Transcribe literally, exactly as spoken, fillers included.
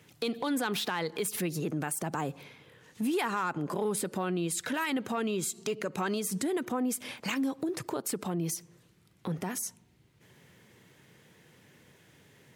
In unserem Stall ist für jeden was dabei. Wir haben große Ponys, kleine Ponys, dicke Ponys, dünne Ponys, lange und kurze Ponys. Und das